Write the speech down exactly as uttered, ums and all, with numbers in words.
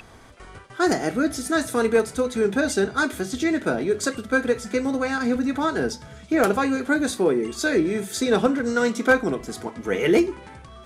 Hi there, Edwards. It's nice to finally be able to talk to you in person. I'm Professor Juniper. You accepted the Pokedex and came all the way out here with your partners. Here, I'll evaluate progress for you. So, you've seen one hundred ninety Pokemon up to this point. Really?